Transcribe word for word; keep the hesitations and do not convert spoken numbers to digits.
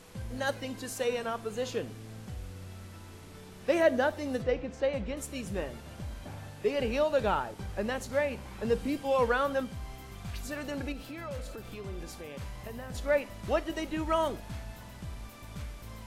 nothing to say in opposition. They had nothing that they could say against these men. They had healed a guy, and that's great. And the people around them considered them to be heroes for healing this man, and that's great. What did they do wrong?